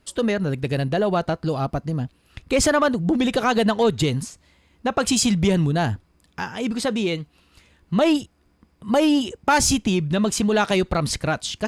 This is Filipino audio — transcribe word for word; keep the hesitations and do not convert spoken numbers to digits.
customer, nadagdagan ng dalawa, tatlo, apat, lima. Kaysa naman bumili ka kagad ng audience na pagsisilbihan mo na. Ah, ibig sabihin, may may positive na magsimula kayo from scratch.